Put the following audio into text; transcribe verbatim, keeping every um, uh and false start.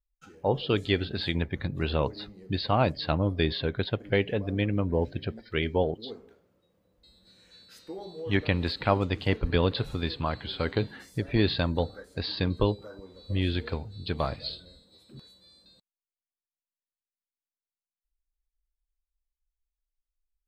also gives a significant result. Besides, some of these circuits operate at the minimum voltage of three volts. You can discover the capabilities of this microcircuit if you assemble a simple musical device.